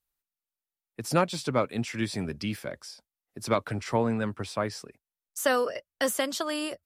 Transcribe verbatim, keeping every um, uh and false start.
It's not just about introducing the defects. It's about controlling them precisely. So, essentially,